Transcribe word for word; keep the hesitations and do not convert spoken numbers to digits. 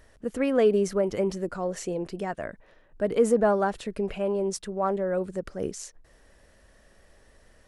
The three ladies went into the Colosseum together, but Isabel left her companions to wander over the place.